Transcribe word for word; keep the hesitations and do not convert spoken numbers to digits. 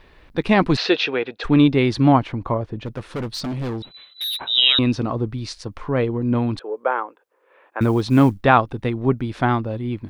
The camp was situated twenty days' march from Carthage at the foot of some hills. Lions and other beasts of prey were known to abound, and there was no doubt that they would be found that evening.